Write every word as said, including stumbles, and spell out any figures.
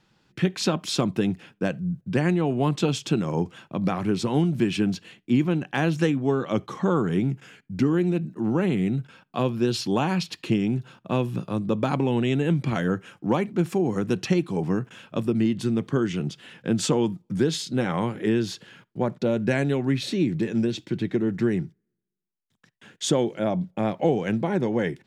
picks up something that Daniel wants us to know about his own visions, even as they were occurring during the reign of this last king of uh, the Babylonian Empire, right before the takeover of the Medes and the Persians. And so this now is what uh, Daniel received in this particular dream. So, uh, uh, oh, and by the way,